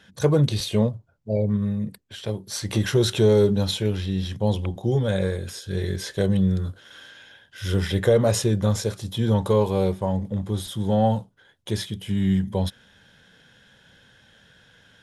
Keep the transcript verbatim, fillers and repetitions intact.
Très bonne question. Euh, je t'avoue, c'est quelque chose que, bien sûr, j'y j'y pense beaucoup, mais c'est c'est quand même une. je- J'ai quand même assez d'incertitudes encore. euh, Enfin, on on me pose souvent, qu'est-ce que tu penses